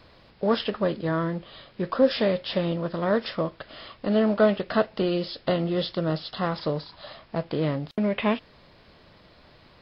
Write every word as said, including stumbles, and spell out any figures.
worsted weight yarn, you crochet a chain with a large hook, and then I'm going to cut these and use them as tassels at the end.